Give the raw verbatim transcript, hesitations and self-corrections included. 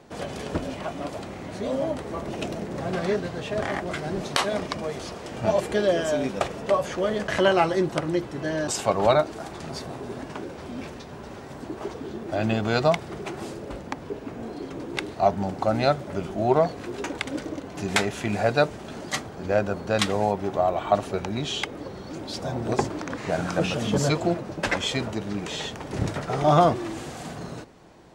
في انا هنا ده شايفك واحنا هنمسك سعر كويس. اقف كده تقف شويه. خلال على الانترنت ده اصفر ورق، عينيه بيضه، عظم مقنير بالقوره، تلاقي فيه الهدب. الهدب ده اللي هو بيبقى على حرف الريش. استنى بص، يعني لما تمسكه يشد الريش. اها